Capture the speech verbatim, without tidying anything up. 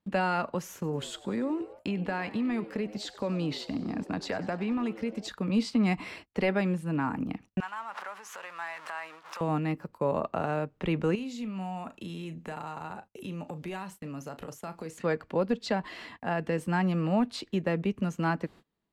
da osluškuju i da imaju kritičko mišljenje. Znači, da bi imali kritičko mišljenje, treba im znanje. Na nama profesorima je da im to nekako uh, približimo i da im objasnimo zapravo svako iz svojeg područja uh, da je znanje moć i da je bitno znati